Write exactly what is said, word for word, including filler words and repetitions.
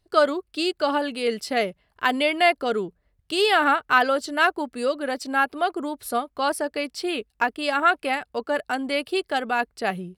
करू की कहल गेल छै आ निर्णय करू, की अहाँ आलोचनाक उपयोग रचनात्मक रूपसँ कऽ सकैत छी आकि अहाँकेँ ओकर अनदेखी करबाक चाही।